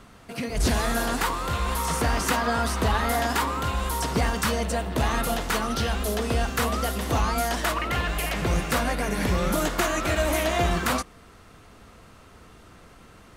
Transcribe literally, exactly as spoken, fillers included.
그게 철로 세상에 살아온 스타일 태양을 뒤에잡은 발버 영지와 우여 우리 답이 fire 뭘 따라가려 해 뭘 따라가려 해